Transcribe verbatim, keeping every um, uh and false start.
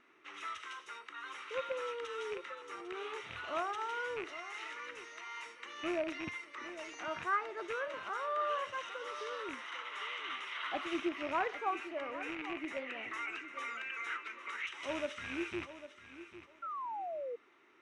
Oh. Oh, ga je dat doen? Oh, ga je dat doen? Als je een keer vooruit valt zo, hoe moet die dingen? Oh, dat is niet.